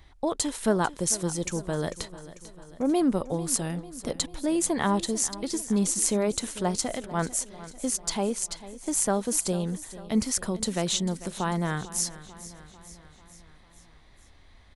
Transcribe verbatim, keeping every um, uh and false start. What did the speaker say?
ought to fill up this visitor billet. Remember also that to please an artist it is necessary to flatter at once his taste, his self-esteem, and his cultivation of the fine arts.